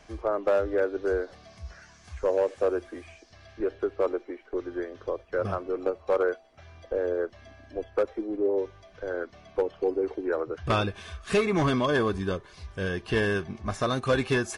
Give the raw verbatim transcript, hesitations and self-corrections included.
میکنم برگرده به چهار سال پیش یا سه سال پیش تولید این کار که الحمدلله کار مثبتی بود و با تولید خوبی هم داشت. بله خیلی مهمه آقای عبادی‌دار که مثلا کاری که